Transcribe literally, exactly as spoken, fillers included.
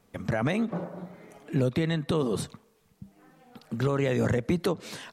Siempre amén. Lo tienen todos. Gloria a Dios. Repito,